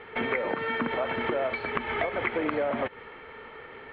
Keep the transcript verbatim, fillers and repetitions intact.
But uh, look at the... Uh